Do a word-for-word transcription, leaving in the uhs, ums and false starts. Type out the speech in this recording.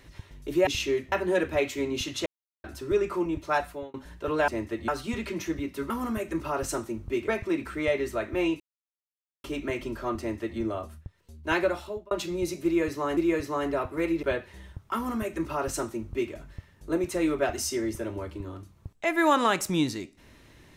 If you should, haven't heard of Patreon, you should check it out. It's a really cool new platform that allows that allows you to contribute to. I want to make them part of something big, directly to creators like me. Keep making content that you love. Now I got a whole bunch of music videos lined, videos lined up, ready to, but I want to make them part of something bigger. Let me tell you about this series that I'm working on. Everyone likes music.